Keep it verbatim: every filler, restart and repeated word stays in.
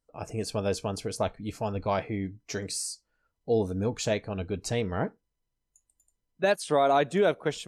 I think it's one of those ones where it's like you find the guy who drinks all of the milkshake on a good team, right? That's right. I do have question